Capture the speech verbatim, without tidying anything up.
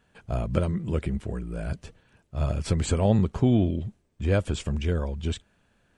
Uh, but I'm looking forward to that. Uh, somebody said, on the cool, Jeff is from Gerald. Just